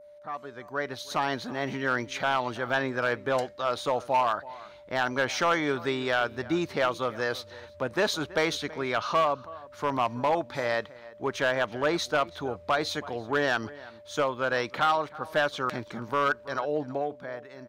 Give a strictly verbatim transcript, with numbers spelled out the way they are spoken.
probably the greatest science and engineering challenge of any that I've built uh, so far. And I'm going to show you the uh, the details of this, but this is basically a hub from a moped which I have laced up to a bicycle rim so that a college professor can convert an old moped into